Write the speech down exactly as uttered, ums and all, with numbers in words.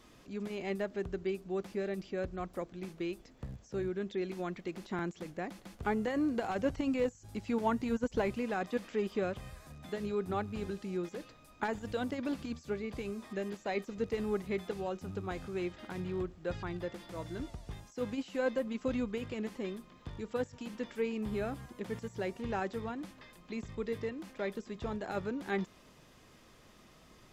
You may end up with the bake both here and here not properly baked, so you don't really want to take a chance like that. And then the other thing is, if you want to use a slightly larger tray here, then you would not be able to use it. As the turntable keeps rotating, then the sides of the tin would hit the walls of the microwave and you would uh, find that a problem. So be sure that before you bake anything, you first keep the tray in here. If it's a slightly larger one, please put it in, try to switch on the oven and